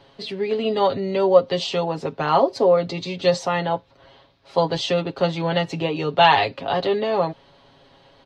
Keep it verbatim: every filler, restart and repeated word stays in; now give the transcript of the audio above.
really not know what the show was about, or did you just sign up for the show because you wanted to get your bag? I don't know.